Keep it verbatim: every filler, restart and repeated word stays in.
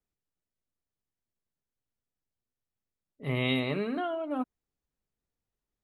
Eh, no, no.